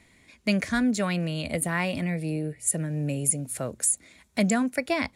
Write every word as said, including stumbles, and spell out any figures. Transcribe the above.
Then come join me as I interview some amazing folks. And don't forget,